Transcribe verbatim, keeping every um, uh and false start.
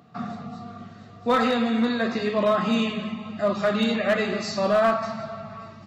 وهي من ملة إبراهيم الخليل عليه الصلاة